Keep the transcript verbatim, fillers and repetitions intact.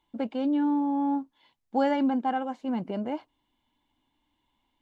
pequeño pueda inventar algo así, ¿me entiendes?